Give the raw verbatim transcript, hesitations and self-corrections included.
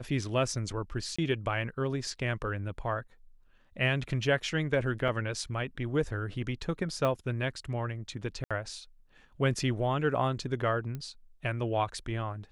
Effie's lessons were preceded by an early scamper in the park, and, conjecturing that her governess might be with her, he betook himself the next morning to the terrace, whence he wandered on to the gardens and the walks beyond.